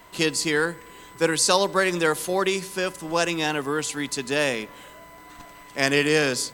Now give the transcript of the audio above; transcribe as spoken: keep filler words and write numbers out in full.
kids here that are celebrating their forty-fifth wedding anniversary today. And it is